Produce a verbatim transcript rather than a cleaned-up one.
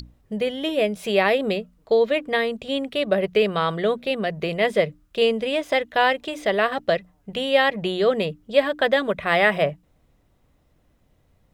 Delhi NCI में Covid nineteen के बढ़ते मामलों के मद्देनजर केंद्रीय सरकार की सलाह पर डीआरडीओ ने यह कदम उठाया है।